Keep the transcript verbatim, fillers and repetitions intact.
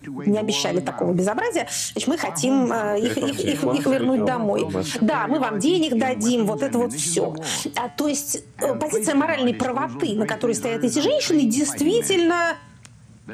не обещали такого безобразия, значит, мы хотим э, их, их, их, их вернуть домой. Да, мы вам денег дадим, вот это вот все. А, то есть э, позиция моральной правоты, на которой стоят эти женщины, действительно